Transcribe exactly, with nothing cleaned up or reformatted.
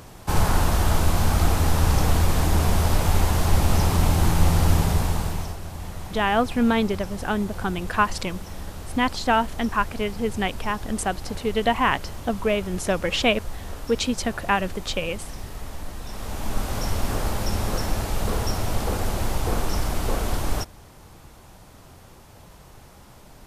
Giles, reminded of his unbecoming costume, snatched off and pocketed his nightcap and substituted a hat, of grave and sober shape, which he took out of the chaise.